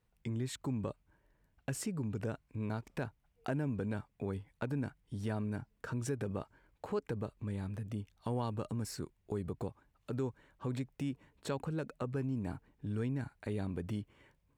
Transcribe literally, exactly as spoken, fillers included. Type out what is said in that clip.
ꯏꯪꯂꯤꯁꯀꯨꯝꯕ ꯑꯁꯤꯒꯨꯝꯕꯗ ꯉꯥꯛꯇ ꯑꯅꯝꯕꯅ ꯑꯣꯏ ꯑꯗꯨꯅ ꯌꯥꯝꯅ ꯈꯪꯖꯗꯕ ꯈꯣꯠꯇꯕ ꯃꯌꯥꯝꯗꯗꯤ ꯑꯋꯥꯕ ꯑꯃꯁꯨ ꯑꯣꯏꯕꯀꯣ ꯑꯗꯣ ꯍꯧꯖꯤꯛꯇꯤ ꯆꯥꯎꯈꯠꯂꯛꯑꯕꯅꯤꯅ ꯂꯣꯏꯅ ꯑꯌꯥꯝꯕꯗꯤ